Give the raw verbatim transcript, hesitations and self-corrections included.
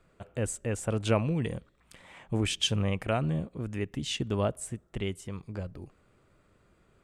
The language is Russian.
эс эс Раджамули, вышедший на экраны в две тысячи двадцать третьем году.